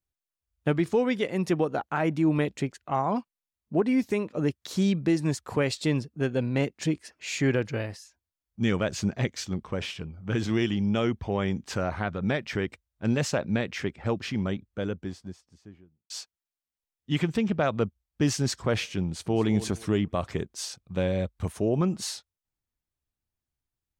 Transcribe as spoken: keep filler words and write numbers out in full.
Now, before we get into what the ideal metrics are, what do you think are the key business questions that the metrics should address? Neil, that's an excellent question. There's really no point to have a metric unless that metric helps you make better business decisions. You can think about the business questions falling into three buckets. They're performance,